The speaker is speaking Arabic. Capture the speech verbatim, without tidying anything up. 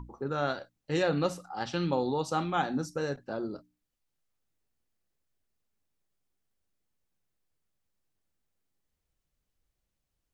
وكده. هي الناس عشان الموضوع سمع، الناس بدأت تقلق.